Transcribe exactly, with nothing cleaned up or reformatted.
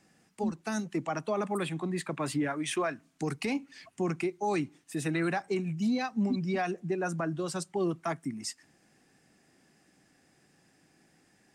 importante para toda la población con discapacidad visual. ¿Por qué? Porque hoy se celebra el Día Mundial de las Baldosas Podotáctiles.